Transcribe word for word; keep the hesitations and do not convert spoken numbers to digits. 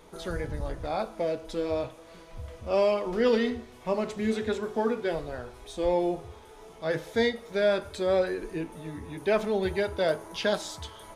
or anything like that, but uh, uh, really how much music is recorded down there. So I think that uh, it, it, you, you definitely get that chest